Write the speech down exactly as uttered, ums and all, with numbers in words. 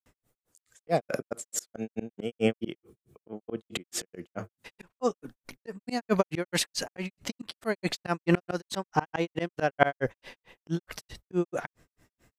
Yeah, that, that's fun. Me. What would you do, Sergio? Well, let me ask about yours. 'Cause are you thinking, for example, you know, there's some items that are looked to